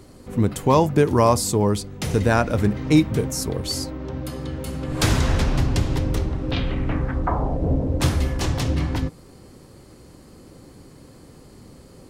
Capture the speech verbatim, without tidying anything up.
from a twelve bit raw source to that of an eight bit source.